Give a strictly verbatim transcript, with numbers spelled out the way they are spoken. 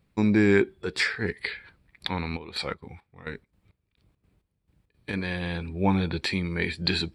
did a trick on a motorcycle, right? And then one of the teammates disappeared.